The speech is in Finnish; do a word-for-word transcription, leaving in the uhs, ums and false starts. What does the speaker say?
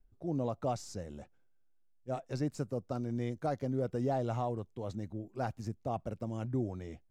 kunnolla kasseille. Ja, ja sit sä tota, niin, niin kaiken yötä jäillä haudottuas niin lähtisit taapertamaan duunia.